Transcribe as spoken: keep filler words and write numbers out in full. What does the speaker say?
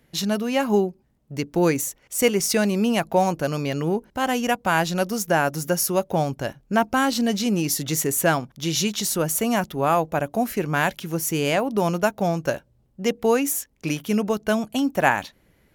página do Yahoo. Depois, selecione Minha Conta no menu para ir à página dos dados da sua conta. Na página de início de sessão, digite sua senha atual para confirmar que você é o dono da conta. Depois, clique no botão Entrar.